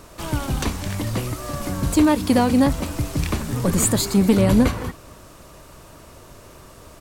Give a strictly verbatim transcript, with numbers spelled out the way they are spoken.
Til merkedagene og de største jubileene.